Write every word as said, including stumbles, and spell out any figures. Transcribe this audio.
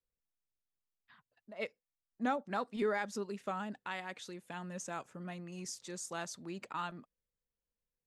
It, nope, nope, you're absolutely fine. I actually found this out from my niece just last week. I'm